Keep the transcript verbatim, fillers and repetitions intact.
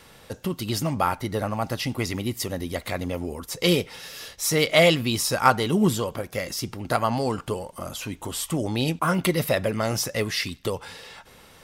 tutti gli snobbati della novantacinquesima edizione degli Academy Awards. E se Elvis ha deluso perché si puntava molto uh, sui costumi, anche The Fabelmans è uscito